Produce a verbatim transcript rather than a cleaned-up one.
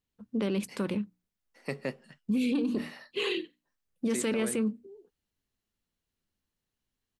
de la historia. Yo Sí, está sería bueno. sim-